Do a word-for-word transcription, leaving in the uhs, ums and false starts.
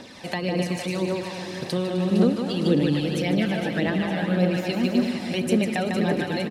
Italia que sufrió todo el mundo y bueno, y este año recuperamos la nueva edición de este mercado temático.